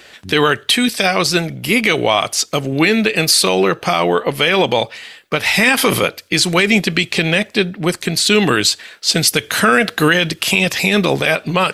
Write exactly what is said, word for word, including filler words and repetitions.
There are two thousand gigawatts of wind and solar power available, but half of it is waiting to be connected with consumers since the current grid can't handle that much.